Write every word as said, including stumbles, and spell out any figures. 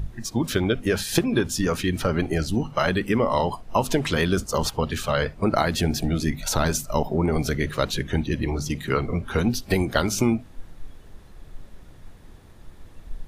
gut findet. Ihr findet sie auf jeden Fall, wenn ihr sucht, beide immer auch auf den Playlists auf Spotify und iTunes Music. Das heißt, auch ohne unser Gequatsche könnt ihr die Musik hören und könnt den ganzen